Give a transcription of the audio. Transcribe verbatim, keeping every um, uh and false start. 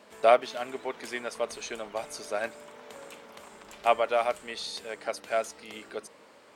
Da habe ich ein Angebot gesehen, das war zu schön, um wahr zu sein. Aber da hat mich äh, Kaspersky Gott